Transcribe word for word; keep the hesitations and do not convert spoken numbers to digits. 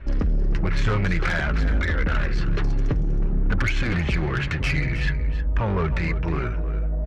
With so many paths to paradise, the pursuit is yours to choose. Polo Deep Blue.